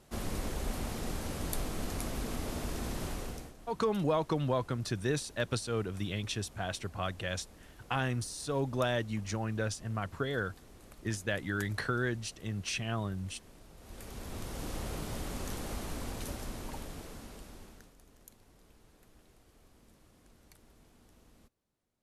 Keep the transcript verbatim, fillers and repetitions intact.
Welcome, welcome, welcome to this episode of the Anxious Pastor Podcast. I'm so glad you joined us, and my prayer is that you're encouraged and challenged.